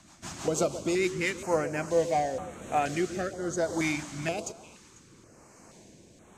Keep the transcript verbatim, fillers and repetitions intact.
was a big hit for a number of our uh, new partners that we met.